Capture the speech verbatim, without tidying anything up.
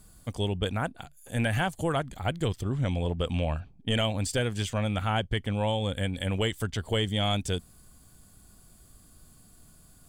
a little bit. And I'd, in the half court, I'd, I'd go through him a little bit more, you know, instead of just running the high pick and roll and, and wait for Terquavion to